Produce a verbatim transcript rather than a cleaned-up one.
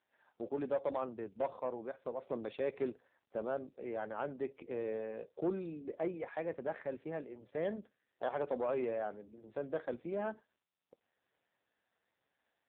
وكل ده طبعا بيتبخر وبيحصل اصلا مشاكل. تمام. يعني عندك آه كل اي حاجة تدخل فيها الانسان، اي حاجة طبيعية يعني الانسان دخل فيها